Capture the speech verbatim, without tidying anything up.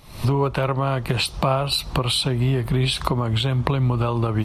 Dur a terme aquest pas per seguir a Crist com a exemple i model de vida.